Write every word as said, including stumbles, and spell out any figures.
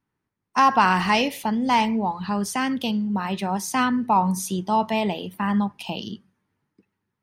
亞爸喺粉嶺皇后山徑買左三磅士多啤梨返屋企